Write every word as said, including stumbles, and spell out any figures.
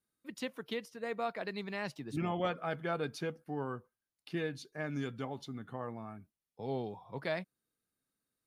you have a tip for kids today, Buck? I didn't even ask you this. You know what? I've got a tip for kids and the adults in the car line. Oh, okay.